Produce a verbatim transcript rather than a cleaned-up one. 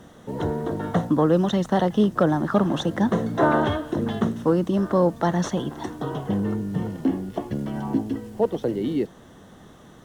Volvemos a estar aquí con la mejor música. Fue tiempo para Seid. Fotos al lleir.